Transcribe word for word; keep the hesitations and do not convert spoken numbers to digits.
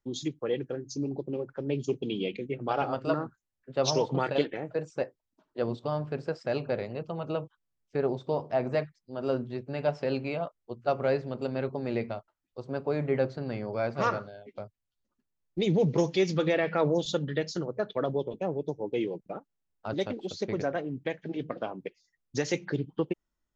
दूसरी foreign currency में उनको कन्वर्ट करने की जरूरत नहीं है, क्योंकि हमारा मतलब जब हम स्टॉक मार्केट है, फिर से जब उसको हम फिर से सेल करेंगे तो मतलब फिर उसको एग्जैक्ट मतलब जितने का सेल किया उतना प्राइस मतलब मेरे को मिलेगा, उसमें कोई डिडक्शन नहीं होगा, ऐसा हाँ, करना है आपका? नहीं, वो ब्रोकेज वगैरह का वो सब डिडक्शन होता है, थोड़ा बहुत होता है, वो तो होगा ही होगा, अच्छा, लेकिन अच्छा, उससे कोई ज्यादा इम्पैक्ट नहीं पड़ता हम पे। जैसे क्रिप्टो पे